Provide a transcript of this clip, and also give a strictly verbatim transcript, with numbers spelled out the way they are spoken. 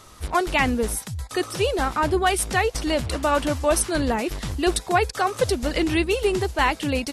On canvas, Katrina, otherwise tight-lipped about her personal life, looked quite comfortable in revealing the fact related